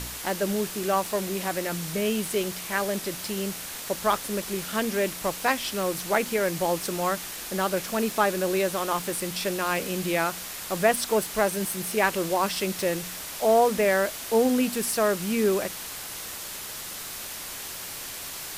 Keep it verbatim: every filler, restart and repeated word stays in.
At the Murthy Law Firm, we have an amazing, talented team of approximately one hundred professionals right here in Baltimore, another twenty-five in the liaison office in Chennai, India, a West Coast presence in Seattle, Washington, all there only to serve you at